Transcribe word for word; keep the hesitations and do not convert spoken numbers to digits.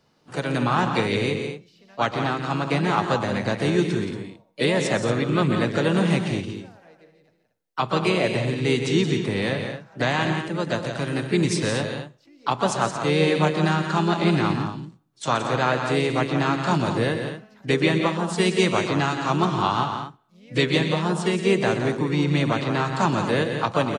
කරන මාර්ගයේ වටිනාකම ගැන අප දැනගත යුතුයි. එය සැබවින්ම මිල කළ නොහැකියි. අපගේ ඇදහිල්ලේ ජීවිතය දයාන්විතව ගත කරන පිණිස අප සත්‍යයේ වටිනාකම එනම් ස්වර්ග රාජ්‍යයේ වටිනාකමද දෙවියන් වහන්සේගේ වටිනාකම හා දෙවියන් වහන්සේගේ දරුවෙකු වීමේ වටිනාකමද අප